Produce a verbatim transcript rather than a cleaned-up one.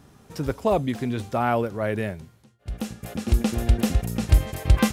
To the club, you can just dial it right in.